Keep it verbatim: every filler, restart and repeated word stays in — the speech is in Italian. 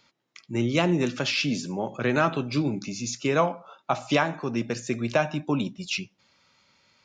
Negli anni del fascismo Renato Giunti si schierò a fianco dei perseguitati politici.